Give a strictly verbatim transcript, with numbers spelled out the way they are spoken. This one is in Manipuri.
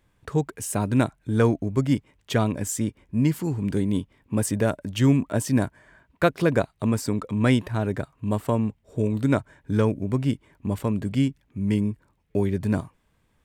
ꯊꯣꯛ ꯁꯥꯗꯨꯅ ꯂꯧ ꯎꯕꯒꯤ ꯆꯥꯡ ꯑꯁꯤ ꯅꯤꯐꯨꯍꯨꯝꯗꯣꯏꯅꯤ, ꯃꯁꯤꯗ ꯖꯨꯝ ꯑꯁꯤꯅ ꯀꯛꯂꯒ ꯑꯃꯁꯨꯡ ꯃꯩ ꯊꯥꯔꯒ ꯃꯐꯝ ꯍꯣꯡꯗꯨꯅ ꯂꯧ ꯎꯕꯒꯤ ꯃꯐꯝꯗꯨꯒꯤ ꯃꯤꯡ ꯑꯣꯏꯔꯗꯨꯅ